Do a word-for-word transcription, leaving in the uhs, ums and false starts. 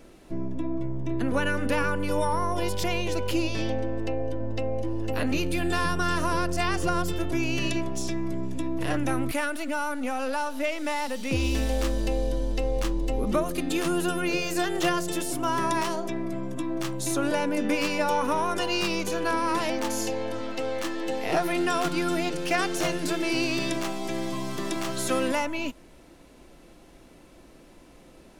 And when I'm down, you always change the key. I need you now, my heart has lost the beat, and I'm counting on your love, hey melody. We both could use a reason just to smile, so let me be your harmony tonight. Every note you hit cuts into me, so let me